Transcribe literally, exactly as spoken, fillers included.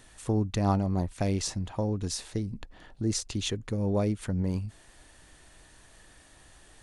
fall down on my face and hold his feet, lest he should go away from me.